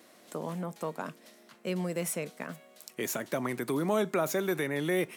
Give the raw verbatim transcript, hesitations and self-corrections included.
todos nos toca eh, muy de cerca. Exactamente. Tuvimos el placer de tenerle